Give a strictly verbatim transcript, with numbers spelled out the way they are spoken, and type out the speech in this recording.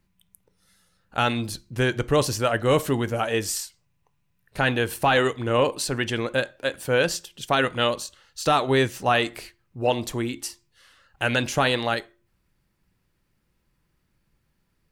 And the, the process that I go through with that is kind of fire up notes originally at, at first, just fire up notes, start with like one tweet, and then try and like